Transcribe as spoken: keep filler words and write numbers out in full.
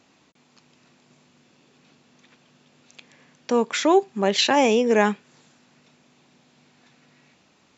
ток шоу большая игра